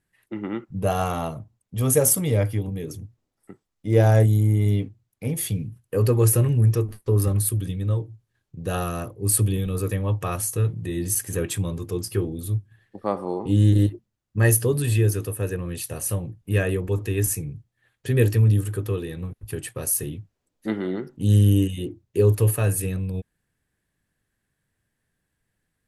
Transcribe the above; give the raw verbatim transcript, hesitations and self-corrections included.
Uhum. Da, de você assumir aquilo mesmo. E aí, enfim, eu tô gostando muito, eu tô usando o Subliminal. Da, os Subliminals eu tenho uma pasta deles, se quiser eu te mando todos que eu uso. Por favor. E, mas todos os dias eu tô fazendo uma meditação, e aí eu botei assim. Primeiro, tem um livro que eu tô lendo, que eu te passei, Uhum. e eu tô fazendo